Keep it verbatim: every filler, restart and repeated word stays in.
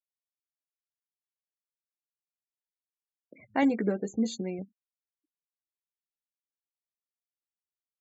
Анекдоты смешные.